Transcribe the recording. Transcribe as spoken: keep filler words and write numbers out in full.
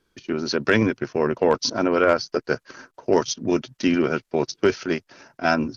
issue, as I said, bringing it before the courts, and I would ask that the courts would deal with it both swiftly and